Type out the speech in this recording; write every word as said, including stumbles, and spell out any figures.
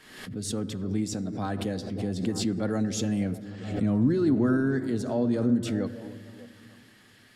episode to release on the podcast because it gets you a better understanding of, you know, really where is all the other material